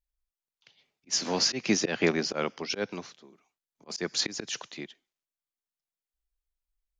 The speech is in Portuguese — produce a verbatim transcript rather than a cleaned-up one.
E se você quiser realizar o projeto no futuro, você precisa discutir.